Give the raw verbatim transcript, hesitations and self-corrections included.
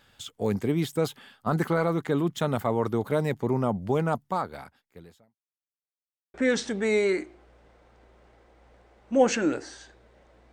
o entrevistas han declarado que luchan a favor de Ucrania por una buena paga que les ha... appears to be motionless.